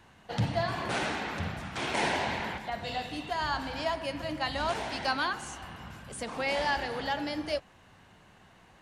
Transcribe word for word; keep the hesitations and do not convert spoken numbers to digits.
La pelotita, a medida que entra en calor, pica más. Se juega regularmente.